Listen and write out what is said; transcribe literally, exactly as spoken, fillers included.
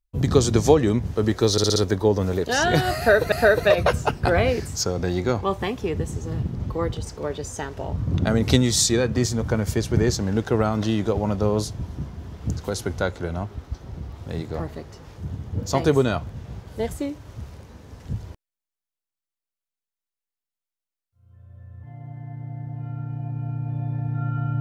Because of the volume, but because of the gold on the lips. Ah, perfect, perfect. Great. So there you go. Well, thank you. This is a gorgeous, gorgeous sample. I mean, can you see that this, you know, kind of fits with this? I mean, look around you. You got one of those. It's quite spectacular, no? There you go. Perfect. Santé, Thanks. Bonheur. Merci.